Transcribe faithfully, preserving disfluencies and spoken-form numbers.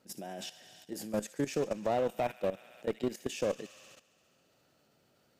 smash is the most crucial and vital factor that gives the shot its